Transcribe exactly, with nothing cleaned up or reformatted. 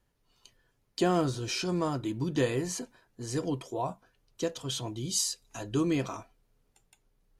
quinze chemin des Boudaises, zéro trois, quatre cent dix à Domérat